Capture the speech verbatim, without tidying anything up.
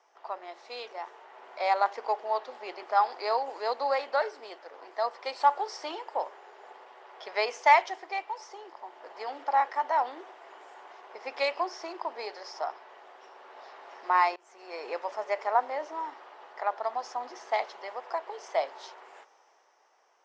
com a minha filha, ela ficou com outro vidro. Então, eu, eu doei dois vidros. Então, eu fiquei só com cinco. Que veio sete, eu fiquei com cinco. Eu dei um para cada um. E fiquei com cinco vidros só. Mas eu vou fazer aquela mesma, aquela promoção de sete. Daí eu vou ficar com sete.